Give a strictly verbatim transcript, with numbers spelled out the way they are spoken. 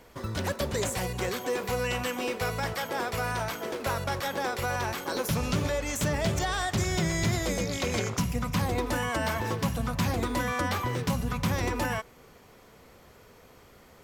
ते साइकिल ते बुलेन मी बाबा का ढाबा, बाबा का ढाबा। हेलो सुन मेरी शहजादी, चिकन खाए माँ, मटन खाए माँ, तंदूरी खाए माँ।